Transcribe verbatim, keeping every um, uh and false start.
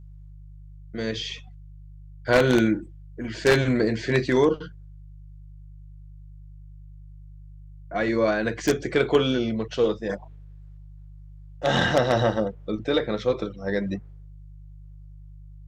ماشي. هل الفيلم انفينيتي وور؟ ايوه انا كسبت كده كل الماتشات يعني. قلت لك انا شاطر في الحاجات دي.